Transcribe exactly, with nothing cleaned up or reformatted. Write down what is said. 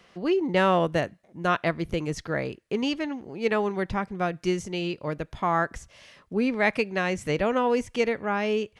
we know that not everything is great. And even, you know, when we're talking about Disney or the parks, we recognize they don't always get it right.